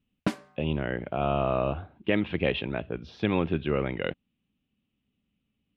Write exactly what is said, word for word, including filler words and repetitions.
you know, uh, gamification methods similar to Duolingo.